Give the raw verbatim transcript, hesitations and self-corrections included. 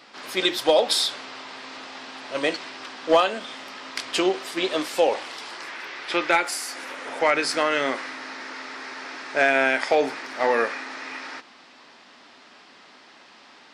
Phillips bolts. I mean, one, two, three, and four. So that's what is going to uh, hold our